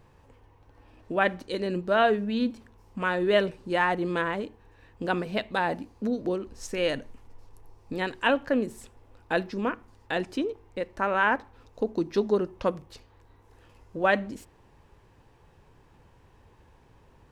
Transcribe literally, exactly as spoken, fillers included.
wadde eɗen mbawi wiide ma wel yaari maaye ngam heɓade ɓuuɓol seeɗa ñan alkamis aljuma altine e talata koko jogori tobde wadde